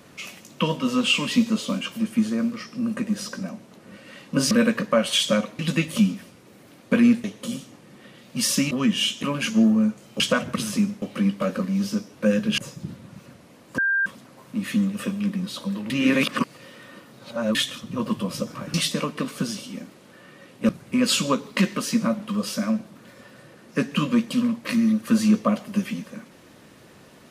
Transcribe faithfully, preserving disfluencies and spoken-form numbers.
Todas as solicitações que lhe fizemos, nunca disse que não. Mas ele era capaz de estar ir daqui para ir daqui e sair hoje para Lisboa, ou estar presente, ou para ir para a Galiza, para... Enfim, a família, segundo o dia, ah, isto é o doutor Sampaio. Isto era o que ele fazia. É a sua capacidade de doação a tudo aquilo que fazia parte da vida.